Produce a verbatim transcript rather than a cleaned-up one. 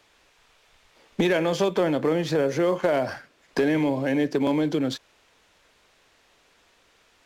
Mira, nosotros en la provincia de La Rioja tenemos en este momento una